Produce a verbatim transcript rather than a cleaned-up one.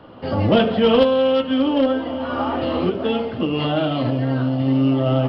what you're doing with the clown.